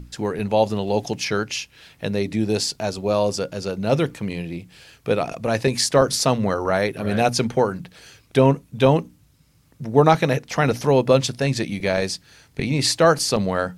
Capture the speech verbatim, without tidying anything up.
who are involved in a local church, and they do this as well as a, as another community. But uh, but I think start somewhere, right? I right. mean, that's important. Don't don't. We're not going to try to throw a bunch of things at you guys, but you need to start somewhere